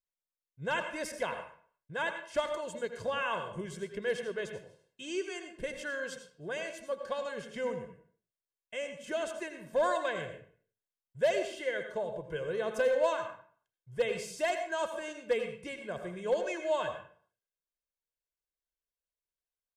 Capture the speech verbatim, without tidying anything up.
Not this guy. Not Chuckles McClown, who's the commissioner of baseball. Even pitchers Lance McCullers Junior and Justin Verlander, they share culpability. I'll tell you what. They said nothing. They did nothing. The only one